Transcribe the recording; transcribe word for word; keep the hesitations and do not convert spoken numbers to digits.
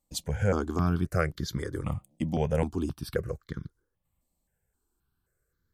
på högvarv i tankesmedjorna i båda de politiska blocken.